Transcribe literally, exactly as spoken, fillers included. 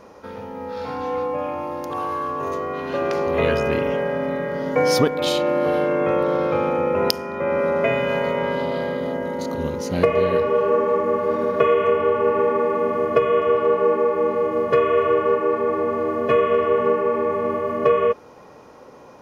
There's the switch. Let's go inside there.